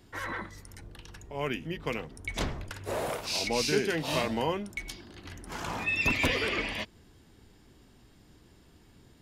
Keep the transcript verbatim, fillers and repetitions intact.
آری میکنم. آماده جنگ فرمان.